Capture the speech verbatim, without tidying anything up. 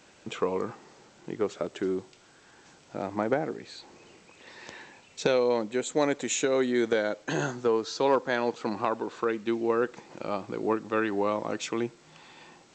controller. It goes out to uh, my batteries. So just wanted to show you that those solar panels from Harbor Freight do work. Uh, they work very well, actually.